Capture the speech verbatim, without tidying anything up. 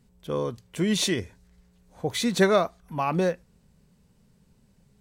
저 주희 씨, 혹시 제가 마음에